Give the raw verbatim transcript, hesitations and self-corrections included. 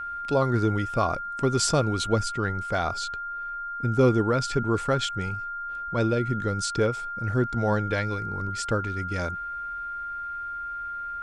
longer than we thought, for the sun was westering fast, and though the rest had refreshed me, my leg had gone stiff and hurt the more in dangling when we started again.